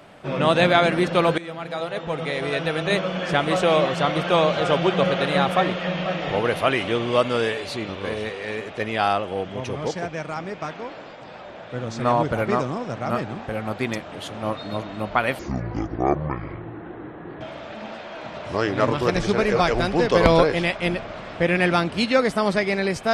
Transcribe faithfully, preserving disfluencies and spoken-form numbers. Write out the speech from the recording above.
No debe haber visto los videomarcadores porque evidentemente se han visto, se han visto esos bultos que tenía Fali. Pobre Fali, yo dudando de si eh, eh, tenía algo mucho poco. No sea derrame, Paco, pero sería no, muy pero rápido, no, ¿no? Derrame, no, ¿no? Pero no tiene, eso no, no, no parece. No, y una la imagen es súper impactante, pero en, en, pero en el banquillo que estamos aquí en el estadio.